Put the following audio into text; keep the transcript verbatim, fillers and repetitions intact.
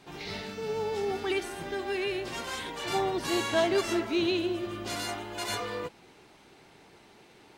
Шум листвы, музыка любви.